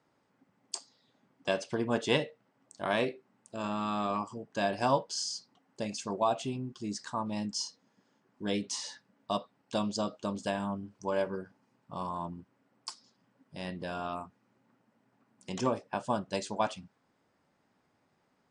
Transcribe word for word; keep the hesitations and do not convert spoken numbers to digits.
that's pretty much it. All right. Uh, hope that helps. Thanks for watching. Please comment, rate, up, thumbs up, thumbs down, whatever. Um, and uh, enjoy. Have fun. Thanks for watching.